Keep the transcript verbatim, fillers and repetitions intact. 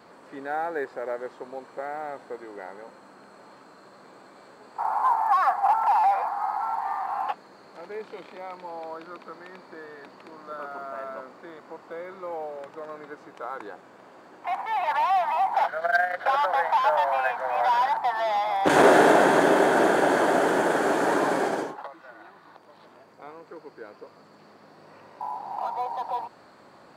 finale sarà verso Montà, Stadio Euganeo. Adesso siamo esattamente sul portello, sì, portello zona universitaria. Sì, sì, bene. Stiamo pensando di girare per... Ah, non ti ho copiato. Ho detto che...